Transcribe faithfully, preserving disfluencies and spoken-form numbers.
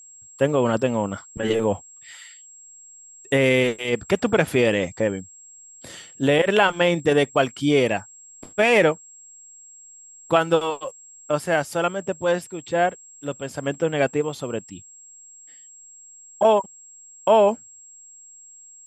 Tengo una, tengo una. Me llegó. Eh, ¿qué tú prefieres, Kevin? Leer la mente de cualquiera, pero cuando, o sea, solamente puedes escuchar los pensamientos negativos sobre ti. O, o